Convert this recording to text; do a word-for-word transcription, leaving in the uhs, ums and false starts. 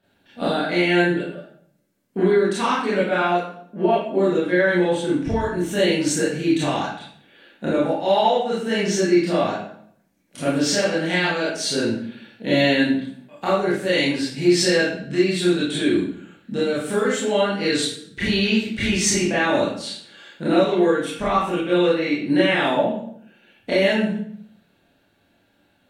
Uh, and we were talking about what were the very most important things that he taught. And of all the things that he taught, of the seven habits and, and other things, he said these are the two. The first one is P, P C balance. In other words, profitability now and